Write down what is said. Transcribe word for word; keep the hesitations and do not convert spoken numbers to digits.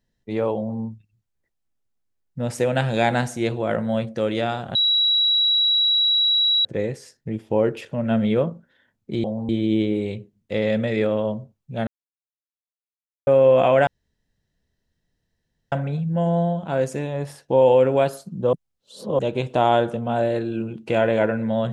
Dio un, no sé, unas ganas así de jugar modo historia tres Reforge con un amigo y, y, eh, me dio ganas. Pero ahora mismo a veces juego Overwatch dos, ya que está el tema del que agregaron modo